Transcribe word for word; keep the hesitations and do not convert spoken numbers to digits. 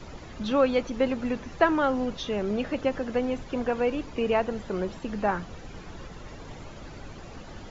Джой, я тебя люблю, ты самая лучшая. Мне хотя когда не с кем говорить, ты рядом со мной всегда.